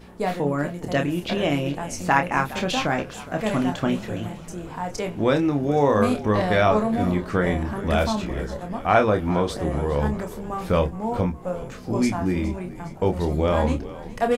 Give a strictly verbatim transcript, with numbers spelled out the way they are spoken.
for the W G A SAG-AFTRA strikes of twenty twenty-three. When the war broke out in Ukraine last year, I, like most of the world, felt completely overwhelmed